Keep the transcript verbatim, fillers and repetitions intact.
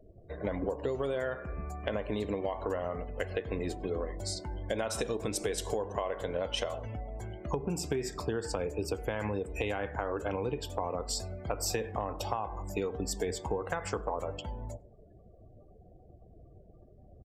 And I'm warped over there, and I can even walk around by clicking these blue rings. And that's the OpenSpace core product in a nutshell. OpenSpace ClearSight is a family of A I-powered analytics products that sit on top of the OpenSpace core capture product.